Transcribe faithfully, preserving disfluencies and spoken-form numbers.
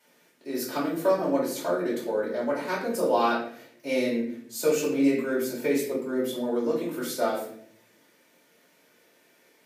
is coming from and what it's targeted toward. And what happens a lot in social media groups and Facebook groups and where we're looking for stuff,